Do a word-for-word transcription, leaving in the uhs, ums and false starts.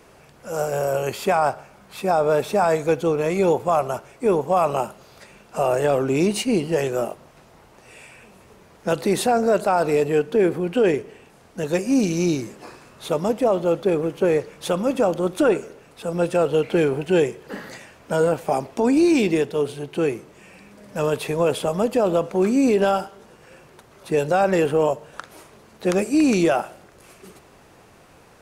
呃，下下下一个周年又放了又放了，啊，要离弃这个。那第三个大点就是对付罪，那个意义，什么叫做对付罪？什么叫做罪？什么叫做对付罪？那是反不义的都是罪。那么请问什么叫做不义呢？简单的说，这个义呀、啊。